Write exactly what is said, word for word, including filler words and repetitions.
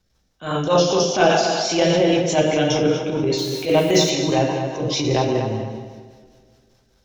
En dos costats s'hi han realitzat grans obertures que l'han desfigurat considerablement.